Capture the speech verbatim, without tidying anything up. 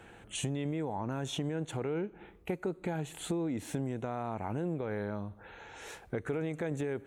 주님이 원하시면 저를 깨끗게 하실 수 있습니다 라는 거예요. 그러니까 이제